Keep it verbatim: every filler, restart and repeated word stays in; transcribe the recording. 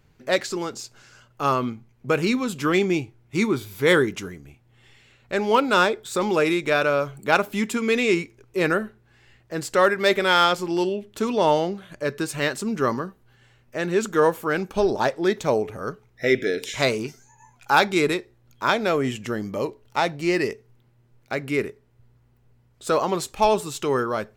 excellence. Um, but he was dreamy. He was very dreamy. And one night, some lady got a, got a few too many in her and started making eyes a little too long at this handsome drummer. And his girlfriend politely told her, "Hey, bitch. Hey, I get it. I know he's Dreamboat. I get it. I get it." So I'm going to pause the story right